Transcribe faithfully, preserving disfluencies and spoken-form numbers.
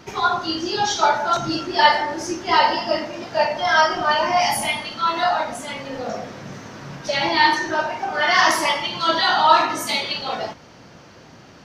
Form की थी और शॉर्ट फॉर्म की थी, आज हम उसी के आगे कंटिन्यू करते हैं। आज हमारा है असेंडिंग ऑर्डर और डिसेंडिंग ऑर्डर। क्या है आज का टॉपिक हमारा? असेंडिंग ऑर्डर और डिसेंडिंग ऑर्डर।